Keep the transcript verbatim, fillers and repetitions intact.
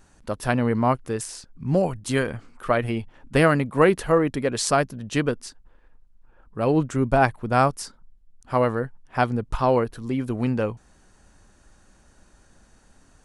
D'Artagnan remarked this. "Mordieu!" cried he. "They are in a great hurry to get a sight of the gibbet." Raoul drew back without, however, having the power to leave the window.